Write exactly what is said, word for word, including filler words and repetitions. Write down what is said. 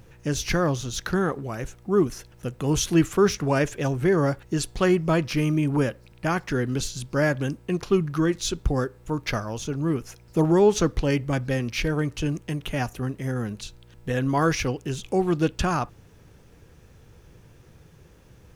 as Charles's current wife, Ruth. The ghostly first wife, Elvira, is played by Jamie Witt. Doctor and Missus Bradman include great support for Charles and Ruth. The roles are played by Ben Cherington and Catherine Ahrens. Ben Marshall is over the top